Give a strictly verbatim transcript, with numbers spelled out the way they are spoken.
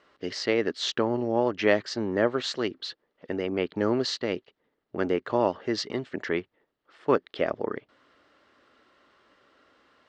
They say that Stonewall Jackson never sleeps, and they make no mistake when they call his infantry foot cavalry.